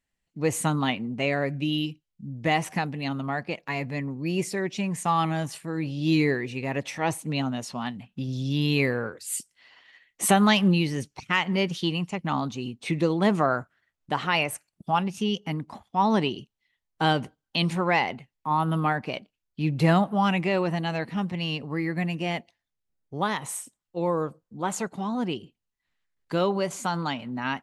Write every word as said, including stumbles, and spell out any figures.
with Sunlighten. They are the best company on the market. I have been researching saunas for years. You got to trust me on this one. Years. Sunlighten uses patented heating technology to deliver the highest quantity and quality of infrared on the market. You don't want to go with another company where you're going to get less or lesser quality. Go with Sunlighten. That